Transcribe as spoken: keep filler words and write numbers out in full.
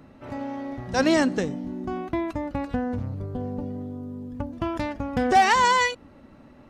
Teniente. Ten